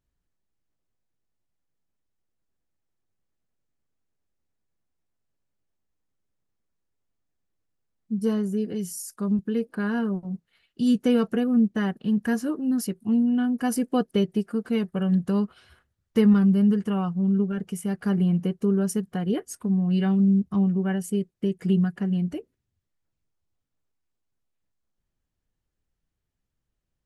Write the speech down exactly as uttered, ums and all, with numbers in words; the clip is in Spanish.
Ya es, di- es complicado. Y te iba a preguntar, en caso, no sé, un, un caso hipotético que de pronto te manden del trabajo a un lugar que sea caliente, ¿tú lo aceptarías? Como ir a un, a un lugar así de clima caliente.